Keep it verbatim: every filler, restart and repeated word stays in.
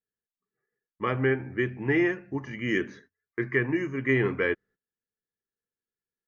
Mar men wit nea hoe't it giet, it kin nu fergean by.